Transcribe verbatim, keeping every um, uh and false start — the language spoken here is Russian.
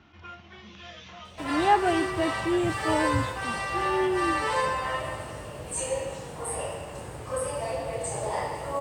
Небо и такие солнышко.